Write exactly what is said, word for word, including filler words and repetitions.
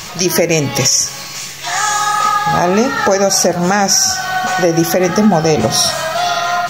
diferentes, ¿vale? Puedo hacer más de diferentes modelos.